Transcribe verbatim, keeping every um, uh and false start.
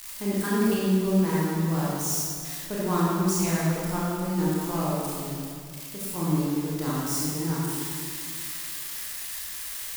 An unamiable man he was, but one whose hair would probably not quarrel with him, if only he would dance soon enough.